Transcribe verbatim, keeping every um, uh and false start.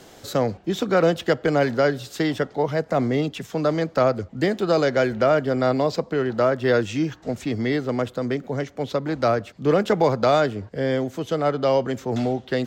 Isso garante que a penalidade seja corretamente fundamentada. Dentro da legalidade, a nossa prioridade é agir com firmeza, mas também com responsabilidade. Durante a abordagem, eh, o funcionário da obra informou que a